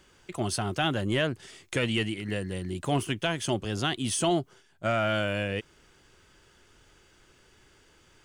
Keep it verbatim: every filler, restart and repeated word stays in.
qu'on s'entend, Daniel, que y a des, le, le, les constructeurs qui sont présents, ils sont... Euh,